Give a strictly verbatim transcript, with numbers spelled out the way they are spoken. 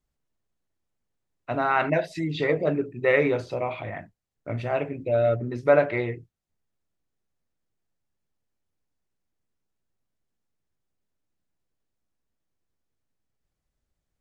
انا عن نفسي شايفها الابتدائيه الصراحه يعني. فمش عارف انت بالنسبه لك ايه.